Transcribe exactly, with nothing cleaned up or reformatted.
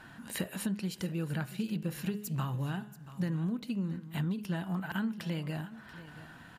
veröffentlichte Biografie über Fritz Bauer, den mutigen Ermittler und Ankläger,